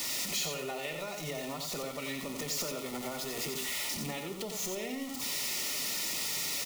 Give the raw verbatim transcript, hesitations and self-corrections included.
sobre la guerra, y además te lo voy a poner en contexto de lo que me acabas de decir. Naruto fue...